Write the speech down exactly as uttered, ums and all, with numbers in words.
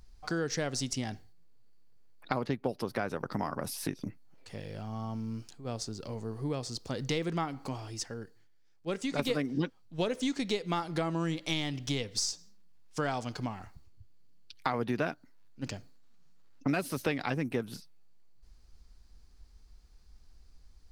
or Travis Etienne? I would take both those guys over Kamara rest of the season. Okay. Um, who else is over? Who else is playing? David Mont. Oh, he's hurt. What if you could That's get? What, what if you could get Montgomery and Gibbs for Alvin Kamara? I would do that. Okay. And that's the thing. I think Gibbs.